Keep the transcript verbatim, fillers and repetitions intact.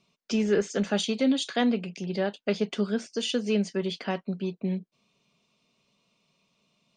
Diese ist in verschiedene Strände gegliedert, welche touristische Sehenswürdigkeiten bieten.